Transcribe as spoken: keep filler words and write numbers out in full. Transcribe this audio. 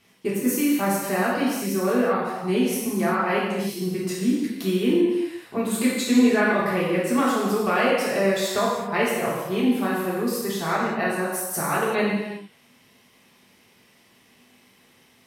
Jetzt ist sie fast fertig, sie soll ab nächsten Jahr eigentlich in Betrieb gehen. Und es gibt Stimmen, die sagen, okay, jetzt sind wir schon so weit, äh, Stopp heißt ja auf jeden Fall Verluste, Schadenersatzzahlungen.